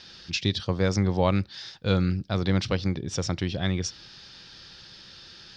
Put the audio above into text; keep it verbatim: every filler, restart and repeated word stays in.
stetigere Versen geworden. Ähm, also dementsprechend ist das natürlich einiges